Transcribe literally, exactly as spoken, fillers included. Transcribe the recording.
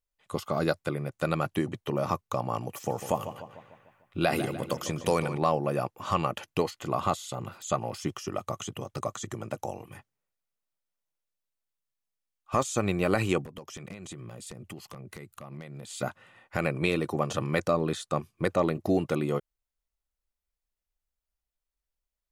koska ajattelin, että nämä tyypit tulee hakkaamaan mut for fun. Lähiöbotoksin toinen laulaja Hanad Dostila Hassan sanoo syksyllä kaksituhattakaksikymmentäkolme. Hassanin ja Lähiöbotoksin ensimmäiseen tuskan keikkaan mennessä hänen mielikuvansa metallista, metallin kuuntelijoista